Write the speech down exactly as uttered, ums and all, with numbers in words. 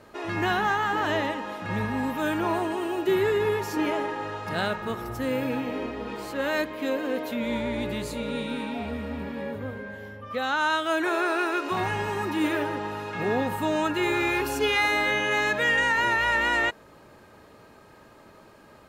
Noël, nous venons du ciel t'apporter ce que tu désires, car le bon Dieu au fond du ciel